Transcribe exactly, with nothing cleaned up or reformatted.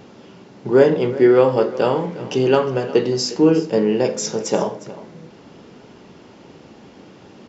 Grand Imperial Hotel Geylang Methodist School and Lex Hotel